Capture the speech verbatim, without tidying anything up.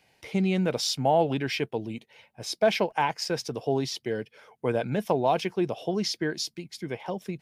opinion that a small leadership elite has special access to the Holy Spirit, or that mythologically the Holy Spirit speaks through the healthy